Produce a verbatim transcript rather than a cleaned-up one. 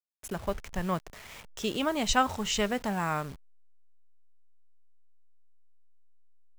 הצלחות קטנות. כי אם אני ישר חושבת על ה...